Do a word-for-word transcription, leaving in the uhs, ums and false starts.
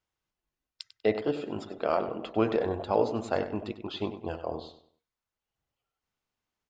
Er griff ins Regal und holte einen tausend Seiten dicken Schinken heraus.